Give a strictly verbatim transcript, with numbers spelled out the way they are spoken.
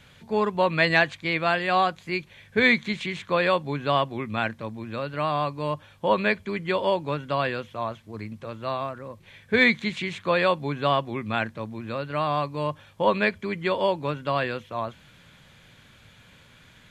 Korban menyecskével játszik, hőj kis iskaja buzából, mert a buza drága, ha meg tudja a gazdája száz forint az ára. Hőj kis iskaja buzából, mert a buza drága, ha meg tudja a gazdája száz